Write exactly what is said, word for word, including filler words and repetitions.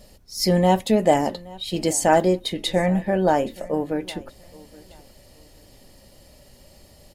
Soon after that, she decided to turn her life over to God.